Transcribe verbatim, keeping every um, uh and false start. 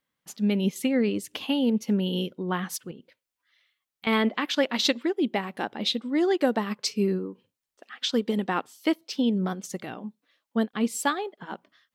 mini series came to me last week. And actually, I should really back up. I should really go back to, it's actually been about fifteen months ago when I signed up